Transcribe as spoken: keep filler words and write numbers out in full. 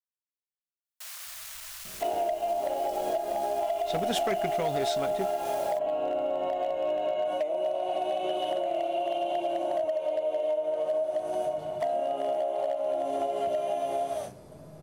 So with the spread control here selected,